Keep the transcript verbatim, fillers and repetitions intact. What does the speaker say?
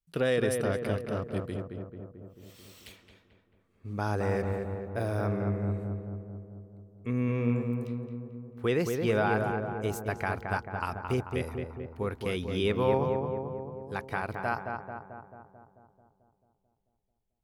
traer esta carta a Pepe. Vale. Um, Puedes llevar esta carta a Pepe, porque llevo la carta